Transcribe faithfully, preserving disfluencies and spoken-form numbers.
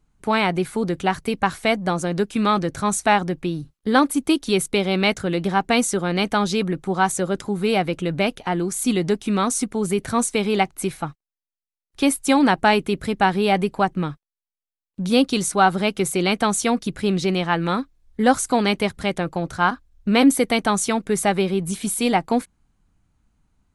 Point à défaut de clarté parfaite dans un document de transfert de pays. L'entité qui espérait mettre le grappin sur un intangible pourra se retrouver avec le bec à l'eau si le document supposé transférer l'actif en question n'a pas été préparé adéquatement. Bien qu'il soit vrai que c'est l'intention qui prime généralement, lorsqu'on interprète un contrat, même cette intention peut s'avérer difficile à confirmer.